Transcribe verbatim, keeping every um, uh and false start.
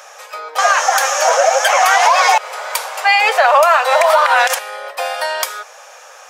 非常好行嘅空位。